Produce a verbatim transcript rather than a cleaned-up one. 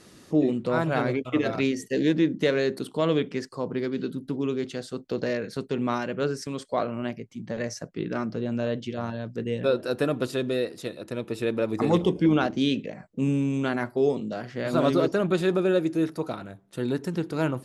Sì, Punto, anche fra, che vita concordato. triste. Io ti, ti avrei detto squalo perché scopri, capito, tutto quello che c'è sotto, terra, sotto il mare, però se sei uno squalo non è che ti interessa più di tanto di andare a girare, a vedere. A te non piacerebbe, cioè, a te non piacerebbe la vita Ma di... molto più una tigre, un'anaconda, cioè Scusa, una ma di tu- a te queste. non piacerebbe avere la vita del tuo cane? Cioè, il lettente del tuo cane non